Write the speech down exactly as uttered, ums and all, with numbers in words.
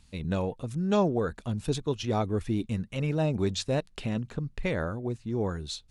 I know of no work on physical geography in any language that can compare with yours.